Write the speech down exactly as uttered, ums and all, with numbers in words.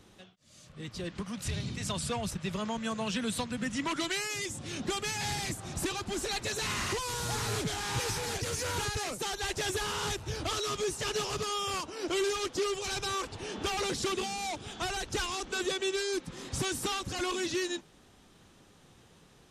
Et qui avec beaucoup de sérénité s'en sort. On s'était vraiment mis en danger. Le centre de Bedimo. Gomis Gomis c'est repoussé la Lacazette. Alexandre Lacazette, un embuscade de rebord. Lyon qui ouvre la marque dans le chaudron à la quarante-neuvième minute. Ce centre à l'origine